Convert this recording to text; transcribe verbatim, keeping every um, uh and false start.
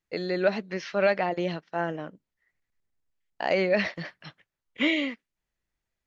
اللي الواحد بيتفرج عليها فعلا. ايوه.